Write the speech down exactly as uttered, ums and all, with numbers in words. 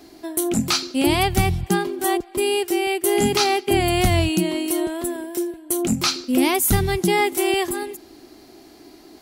समझ दे हम